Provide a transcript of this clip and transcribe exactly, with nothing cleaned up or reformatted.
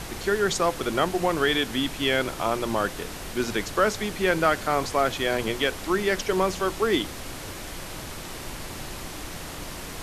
Secure yourself with the number one rated V P N on the market. Visit express v p n dot com slash yang and get three extra months for free.